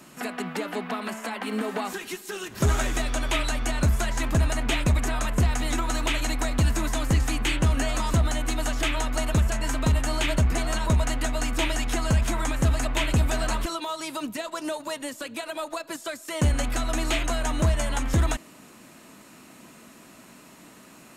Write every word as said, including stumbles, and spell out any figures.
Got the devil by my side, you know I'll take it to the grave. Right back on the road like that, I'm slashing, put him in the bag every time I tap it. You don't really wanna get a grave, get a suicide six feet deep, no name. So many demons, I struggle, I blade on my side, there's about to deliver the pain. And I run with the devil, he told me to kill it. I carry myself like a born again villain. I'll kill him all, leave him dead with no witness. I got on my weapon, start sitting. They calling me lame, but I'm winning. I'm true to my